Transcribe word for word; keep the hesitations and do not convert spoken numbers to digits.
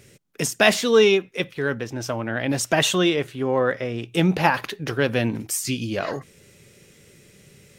especially if you're a business owner and especially if you're a impact driven C E O.